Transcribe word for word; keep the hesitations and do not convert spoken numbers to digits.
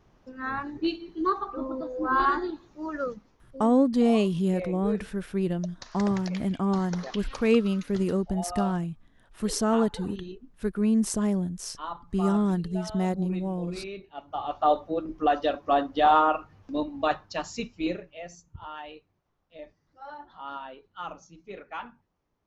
All day he had longed for freedom, on and on, with craving for the open sky, for solitude, for green silence, beyond these maddening walls. Ataupun pelajar-pelajar membaca sifir, S I F I R, sifir kan?